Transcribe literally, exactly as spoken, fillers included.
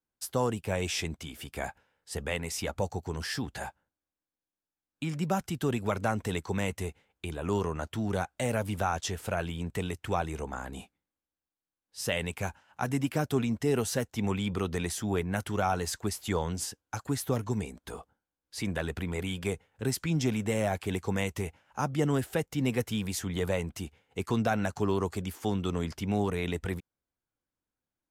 storica e scientifica, sebbene sia poco conosciuta. Il dibattito riguardante le comete e la loro natura era vivace fra gli intellettuali romani. Seneca ha dedicato l'intero settimo libro delle sue Naturales Questions a questo argomento. Sin dalle prime righe respinge l'idea che le comete abbiano effetti negativi sugli eventi e condanna coloro che diffondono il timore e le previsioni.